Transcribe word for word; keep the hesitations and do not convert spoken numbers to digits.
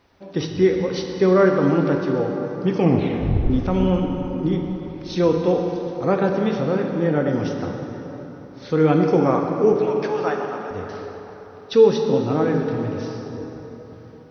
して知っておられた者たちを御子の似たものにしようとあらかじめ定められました。それは御子が多くの兄弟の中で長子となられるためです。